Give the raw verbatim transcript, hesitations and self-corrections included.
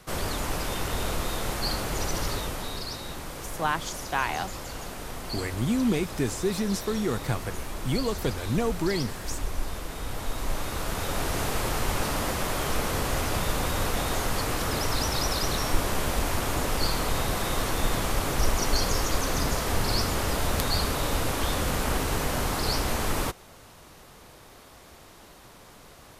slash style. When you make decisions for your company, you look for the no-brainers.